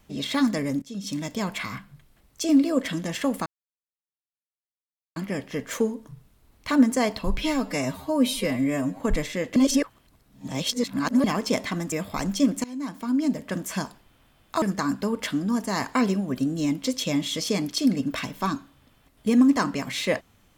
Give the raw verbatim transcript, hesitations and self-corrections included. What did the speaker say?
以上的人进行了调查，近六成的受访者指出，他们在投票给候选人或者是那些来了解他们在环境灾难方面的政策。澳政党都承诺在二零五零年之前实现净零排放。联盟党表示，